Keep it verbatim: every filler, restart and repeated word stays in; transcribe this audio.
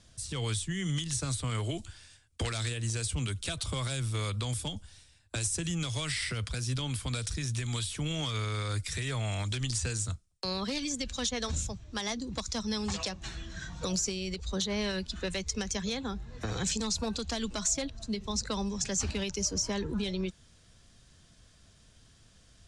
Si reçu mille cinq cents euros pour la réalisation de quatre rêves d'enfants. Céline Roche, présidente fondatrice d'Émotion, euh, créée en deux mille seize. On réalise des projets d'enfants malades ou porteurs d'un handicap. Donc c'est des projets qui peuvent être matériels, un financement total ou partiel, tout dépend ce que rembourse la sécurité sociale ou bien les mutuelles.